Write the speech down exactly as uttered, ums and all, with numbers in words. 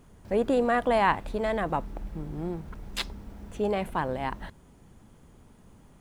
เฮ้ยดีมากเลยอะที่นั่นอะแบบที่ในฝันเลยอะ